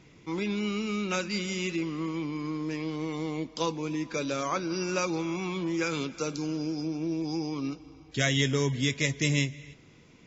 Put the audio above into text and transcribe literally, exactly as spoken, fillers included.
من نذير من قبلك لعلهم يهتدون۔ کیا یہ لوگ یہ کہتے ہیں